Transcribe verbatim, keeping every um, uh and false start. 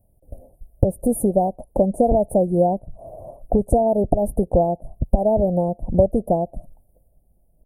Pestizidak, kontserbatzaileak, kutsagarri plastikoak, parabenak, botikak.